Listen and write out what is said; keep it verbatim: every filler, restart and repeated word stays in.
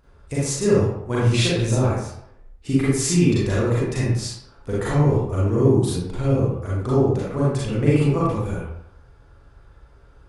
Yet still, when he shut his eyes, he could see the delicate tints, the coral and rose and pearl and gold that went to the making up of her.